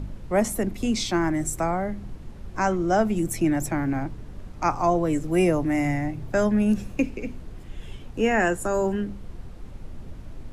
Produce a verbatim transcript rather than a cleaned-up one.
Rest in peace, shining star. I love you, Tina Turner. I always will, man. Feel me? Yeah, so